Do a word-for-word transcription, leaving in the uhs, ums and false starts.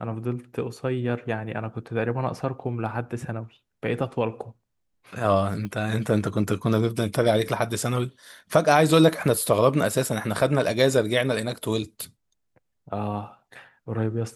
انا فضلت قصير، يعني انا كنت تقريبا اقصركم لحد ثانوي، بقيت اطولكم. اه، انت انت انت كنت كنا بنفضل نتابع عليك لحد ثانوي. فجأة عايز اقول لك احنا استغربنا اساسا، احنا خدنا الاجازة رجعنا لقيناك طولت. اه، قريب يا اسطى.